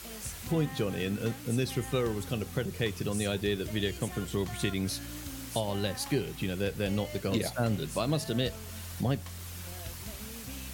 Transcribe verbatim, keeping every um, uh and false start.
point, Johnny, and, and this referral was kind of predicated on the idea that video conference oral proceedings are less good. You know, they're, they're not the gold yeah. standard. But I must admit, my